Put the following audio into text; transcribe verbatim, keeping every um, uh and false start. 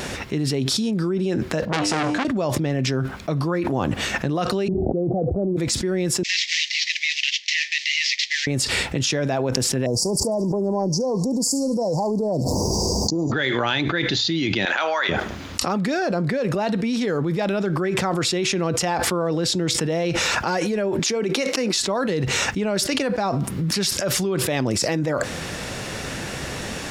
It is a key ingredient that makes a good wealth manager a great one. And luckily, they've had plenty of experience in and share that with us today. So let's go ahead and bring him on. Joe, good to see you today. How are we doing? Doing great, Ryan. Great to see you again. How are you? I'm good. I'm good. Glad to be here. We've got another great conversation on tap for our listeners today. Uh, you know, Joe, to get things started, you know, I was thinking about just affluent families and their